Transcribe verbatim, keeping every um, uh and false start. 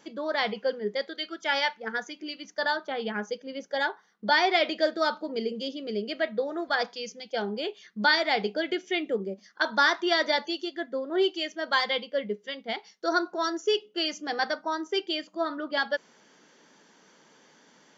दो रेडिकल मिलते हैं। तो देखो चाहे आप यहाँ से क्लीवेज कराओ चाहे यहाँ से क्लीवेज कराओ, बाय रेडिकल तो आपको मिलेंगे ही मिलेंगे, बट दोनों केस में क्या होंगे, बाय रेडिकल डिफरेंट होंगे। अब बात ये आ जाती है कि अगर दोनों ही केस में बाय रेडिकल डिफरेंट है तो हम कौन सी केस में, मतलब कौन से केस को हम लोग यहाँ पे